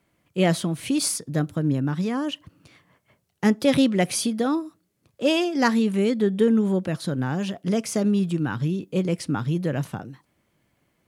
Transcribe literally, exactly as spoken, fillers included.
et à son fils d'un premier mariage, un terrible accident et l'arrivée de deux nouveaux personnages, l'ex-ami du mari et l'ex-mari de la femme.